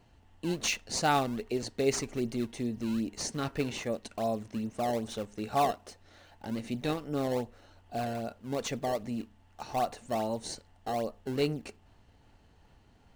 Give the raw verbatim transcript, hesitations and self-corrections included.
Each sound is basically due to the snapping shut of the valves of the heart. And if you don't know uh, much about the heart valves, I'll link